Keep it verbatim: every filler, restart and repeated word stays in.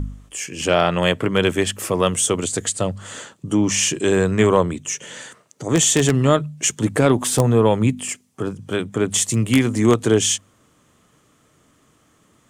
Já não é a primeira vez que falamos sobre esta questão dos uh, neuromitos. Talvez seja melhor explicar o que são neuromitos para, para, para distinguir de outras